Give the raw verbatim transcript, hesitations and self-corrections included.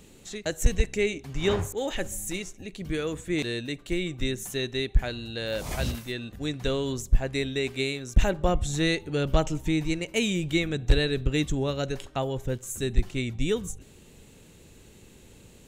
هاد السي دي كي ديال واحد السيت اللي كيبيعوا فيه لي كي ديال السي دي بحال بحال ديال ويندوز بحال ديال لي جيمز بحال بابجي باتل فيلد، يعني اي جيم الدراري بغيتوها غادي تلقاوها في هاد السي دي كي ديلز.